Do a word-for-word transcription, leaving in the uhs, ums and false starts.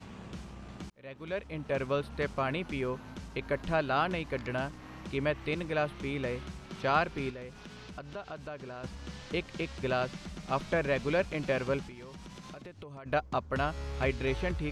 regular ਇੰਟਰਵਲਸ 'ਤੇ ਪਾਣੀ ਪੀਓ, ਇਕੱਠਾ ਲਾਹ ਨਹੀਂ ਕੱਢਣਾ ਕਿ ਮੈਂ ਤਿੰਨ ਗਲਾਸ ਪੀ ਲਏ, ਚਾਰ ਪੀ ਲਏ, ਅੱਧਾ ਅੱਧਾ ਗਲਾਸ, ਇੱਕ ਇੱਕ ਗਲਾਸ ਆਫਟਰ ਰੈਗੂਲਰ ਇੰਟਰਵਲ ਪੀਓ ਅਤੇ ਤੁਹਾਡਾ ਆਪਣਾ ਹਾਈਡ੍ਰੇਸ਼ਨ ਠੀਕ